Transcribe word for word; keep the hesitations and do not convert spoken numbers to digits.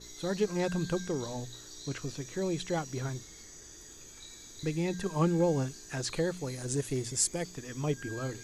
Sergeant Latham took the roll, which was securely strapped behind, began to unroll it as carefully as if he suspected it might be loaded.